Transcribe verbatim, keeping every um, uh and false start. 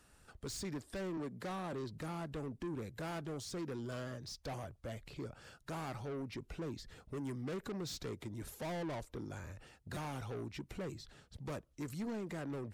But see, the thing with God is God don't do that. God don't say the line start back here. God holds your place. When you make a mistake and you fall off the line, God holds your place. But if you ain't got no